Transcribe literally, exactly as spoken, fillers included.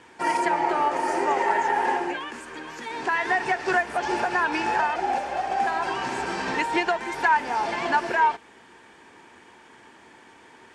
Chciał to spróbować. Ta energia, która jest właśnie za nami, tam, tam jest nie do opisania. Naprawdę.